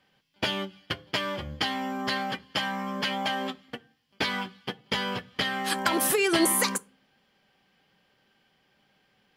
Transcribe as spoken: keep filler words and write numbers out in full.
I'm feeling sexy.